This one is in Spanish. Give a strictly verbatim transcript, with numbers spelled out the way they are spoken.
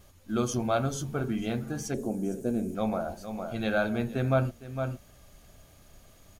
Los humanos supervivientes se convierten en nómadas, generalmente marginales.